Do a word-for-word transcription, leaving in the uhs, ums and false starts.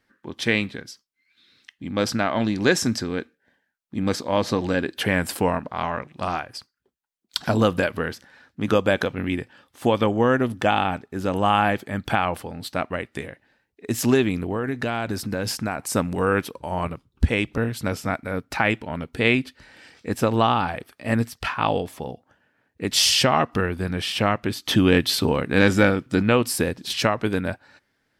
will change us. We must not only listen to it, we must also let it transform our lives. I love that verse. Let me go back up and read it. For the word of God is alive and powerful. And stop right there. It's living. The word of God is just not some words on a paper. It's not, it's not a type on a page. It's alive and it's powerful. It's sharper than the sharpest two-edged sword. And as the, the note said, it's sharper than a